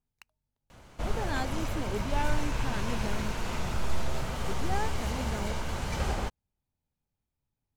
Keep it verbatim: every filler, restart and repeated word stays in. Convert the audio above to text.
Oda na adi so obiara nka ne dan. Obiara ka ne dan.